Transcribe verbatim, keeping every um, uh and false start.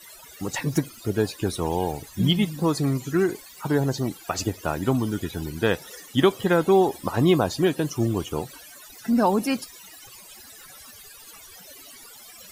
뭐 잔뜩 배달시켜서 이 리터 생주를 하루에 하나씩 마시겠다 이런 분들 계셨는데 이렇게라도 많이 마시면 일단 좋은 거죠. 근데 어제